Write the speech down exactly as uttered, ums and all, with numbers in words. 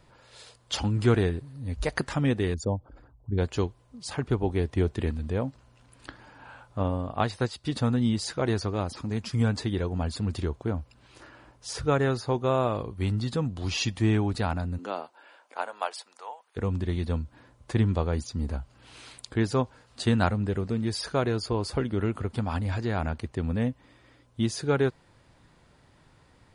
정결의 깨끗함에 대해서 우리가 쭉 살펴보게 되어드렸는데요. 어, 아시다시피 저는 이 스가랴서가 상당히 중요한 책이라고 말씀을 드렸고요. 스가랴서가 왠지 좀 무시되어 오지 않았는가라는 말씀도 여러분들에게 좀 드린 바가 있습니다. 그래서 제 나름대로도 이제 스가랴서 설교를 그렇게 많이 하지 않았기 때문에 이 스가랴